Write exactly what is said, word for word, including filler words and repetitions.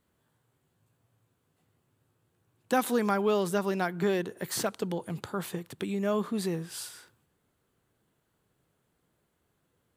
Definitely my will is definitely not good, acceptable, and perfect, but you know whose is?